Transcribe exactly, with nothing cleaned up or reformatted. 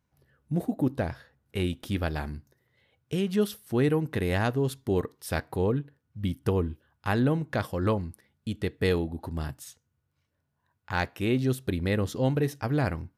Mujukutaj e Ikibalam. Ellos fueron creados por Tzakol, Bitol, Alom Cajolom y Tepeu Gucumatz. Aquellos primeros hombres hablaron.